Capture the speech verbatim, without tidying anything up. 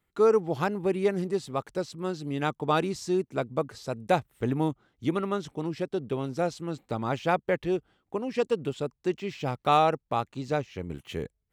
کٔر وُہن ؤرِین ہٕنٛدِس وقتس منٛز میٖنا کُماری سۭتۍ لگ بگ سداہ فِلمہٕ، یِمن منٛز کنۄہ شیتھ دُونزاہَس منٛز تماشا پٮ۪ٹھٕ کنۄہ شیتھ دُستتھَ چہِ شاہکار پاکیزہ شٲمِل چھےٚ۔